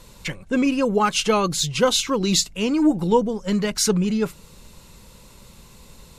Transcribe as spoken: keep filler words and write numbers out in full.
The media watchdog's just released annual global index of media